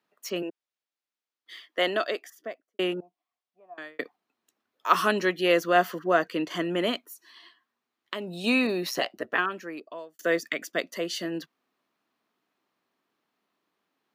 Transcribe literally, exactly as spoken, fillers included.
expecting, they're not expecting, you know, a hundred years worth of work in ten minutes. And you set the boundary of those expectations